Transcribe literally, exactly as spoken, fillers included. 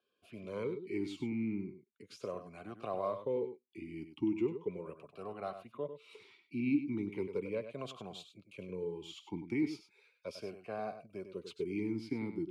Al final es un extraordinario trabajo eh, tuyo como reportero gráfico y me encantaría que nos, cono- que nos contés acerca de tu experiencia, de